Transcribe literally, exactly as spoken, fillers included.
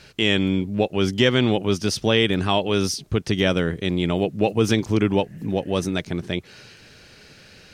in what was given, what was displayed, and how it was put together, and you know what what was included, what what wasn't, that kind of thing.